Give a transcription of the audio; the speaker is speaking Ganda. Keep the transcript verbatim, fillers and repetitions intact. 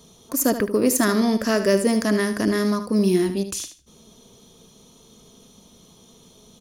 kusatu kubisaamu nkaaga zenkanankana amakumi abiri.